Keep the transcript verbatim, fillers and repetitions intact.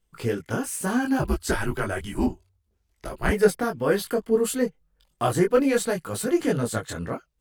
खेल त साना बच्चाहरूका लागि हो। तपाईँ जस्ता वयस्क पुरुषले अझै पनि यसलाई कसरी खेल्न सक्छन् र?